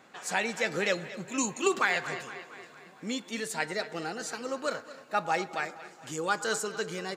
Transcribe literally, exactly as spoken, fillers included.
साडीच्या घड्या उकलू उकलू पायात होती. मी तिला साजऱ्यापणानं सांगलो बरं का बाई पाय घेवायचं असेल तर घे नाही